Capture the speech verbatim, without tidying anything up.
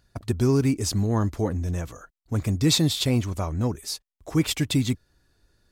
Adaptability is more important than ever. When conditions change without notice, quick strategic